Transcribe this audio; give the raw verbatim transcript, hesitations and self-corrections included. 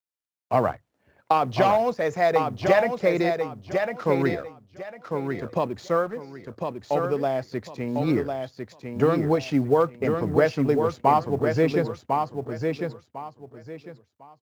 All right. Uh, Jones right. has had a uh, dedicated, had a dedicated career, dedicated career to public service, to public service over the last sixteen years, the last sixteen during years. which she worked in progressively responsible positions, responsible positions, responsible positions.